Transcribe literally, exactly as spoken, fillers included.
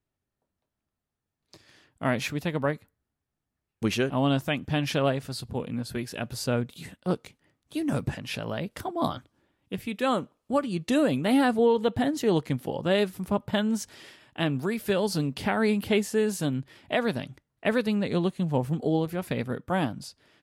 All right, should we take a break? We should. I want to thank Pen Chalet for supporting this week's episode. You, look, you know Pen Chalet. Come on. If you don't, what are you doing? They have all of the pens you're looking for. They have pens and refills and carrying cases and everything. Everything that you're looking for from all of your favorite brands.